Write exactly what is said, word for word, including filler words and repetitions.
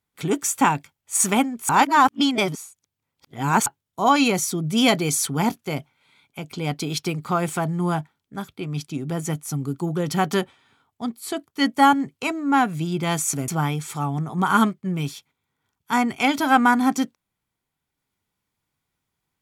Glückstag, Sven Zagavines. Das oye su dia de suerte, erklärte ich den Käufern nur, nachdem ich die Übersetzung gegoogelt hatte, und zückte dann immer wieder Sven. Zwei Frauen umarmten mich. Ein älterer Mann hatte